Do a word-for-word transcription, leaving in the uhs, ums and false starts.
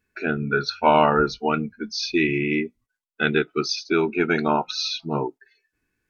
And as far as one could see, and it was still giving off smoke.